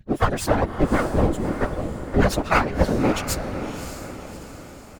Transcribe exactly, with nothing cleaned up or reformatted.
The further side, the fire walls were not so high as on the ancient side.